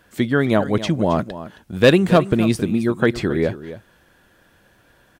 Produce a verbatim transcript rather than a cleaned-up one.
figuring out what you want, vetting companies that meet your criteria,